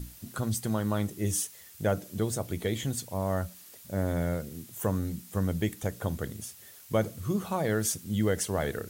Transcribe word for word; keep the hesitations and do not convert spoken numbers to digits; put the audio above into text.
comes to my mind is that those applications are uh, from from a big tech companies. But who hires U X writers?